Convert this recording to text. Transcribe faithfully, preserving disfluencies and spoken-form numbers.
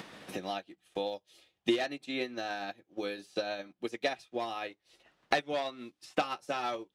anything like it before. The energy in there was um, was a guess why everyone starts out